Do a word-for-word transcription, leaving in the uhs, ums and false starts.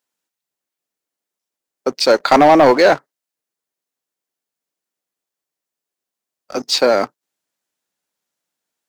अच्छा, खाना वाना हो गया? अच्छा।